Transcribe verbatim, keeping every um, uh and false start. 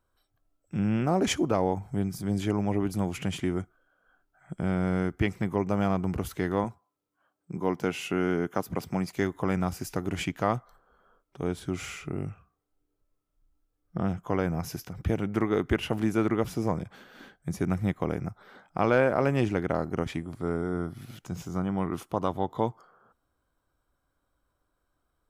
No ale się udało, więc, więc Zielu może być znowu szczęśliwy. Piękny gol Damiana Dąbrowskiego. Gol też Kacpra Smolińskiego, kolejna asysta Grosika. To jest już e, kolejna asysta. Pier, druga, pierwsza w lidze, druga w sezonie. Więc jednak nie kolejna. Ale, ale nieźle gra Grosik w, w tym sezonie. Może wpada w oko.